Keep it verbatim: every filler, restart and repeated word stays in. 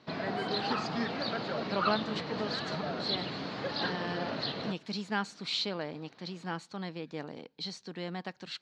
Problém trošku byl v tom, že uh, někteří z nás tušili, někteří z nás to nevěděli, že studujeme tak trošku